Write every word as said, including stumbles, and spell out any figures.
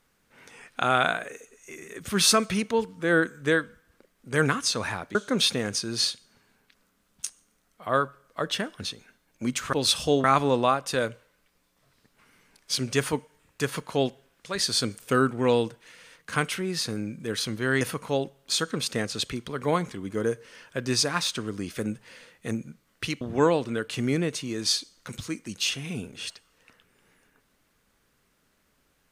Uh, for some people, they're, they're, they're not so happy. Circumstances are, are challenging. We travel, travel a lot to some difficult, difficult places, some third world countries, and there's some very difficult circumstances people are going through. We go to a disaster relief, and, and people, world and their community is completely changed.